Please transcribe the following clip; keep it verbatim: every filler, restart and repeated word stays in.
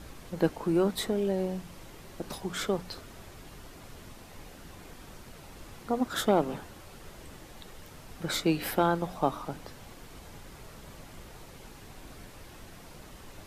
הדקויות של התחושות. גם עכשיו, בשאיפה הנוכחת.